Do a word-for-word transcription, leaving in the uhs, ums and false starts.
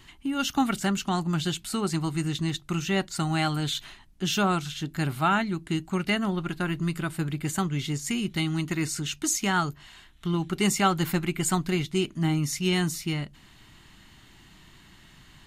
E hoje conversamos com algumas das pessoas envolvidas neste projeto. São elas Jorge Carvalho, que coordena o Laboratório de Microfabricação do I G C e tem um interesse especial pelo potencial da fabricação três D na ciência.